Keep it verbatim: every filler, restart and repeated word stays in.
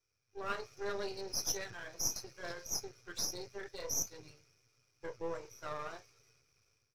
Life really is generous to those who pursue their destiny, the boy thought.